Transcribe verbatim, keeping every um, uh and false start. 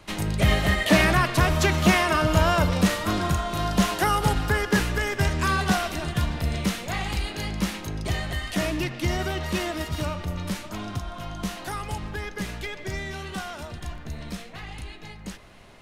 Can I touch you? Can I love you? Come on, baby, baby, I love you. Can you give it, give it up? Come on, baby, give me your love.